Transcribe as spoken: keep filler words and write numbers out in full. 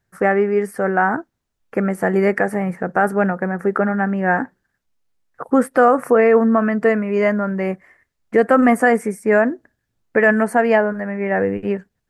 fui a vivir sola, que me salí de casa de mis papás, bueno, que me fui con una amiga, justo fue un momento de mi vida en donde yo tomé esa decisión, pero no sabía dónde me iba a ir a vivir.